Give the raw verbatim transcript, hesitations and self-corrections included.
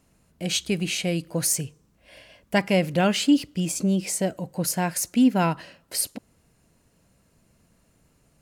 Ještě vyšej kosy. Také v dalších písních se o kosách zpívá.